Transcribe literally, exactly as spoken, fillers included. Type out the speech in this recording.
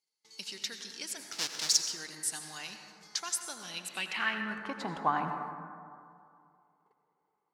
If your turkey isn't clipped or secured in some way, truss the legs by tying with kitchen twine.